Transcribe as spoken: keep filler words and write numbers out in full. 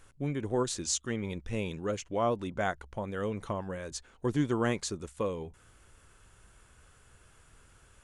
Wounded horses screaming in pain rushed wildly back upon their own comrades or through the ranks of the foe.